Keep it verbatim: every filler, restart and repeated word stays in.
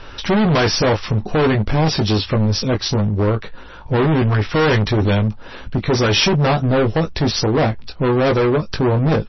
restrain myself from quoting passages from this excellent work, or even referring to them, because I should not know what to select, or rather what to omit.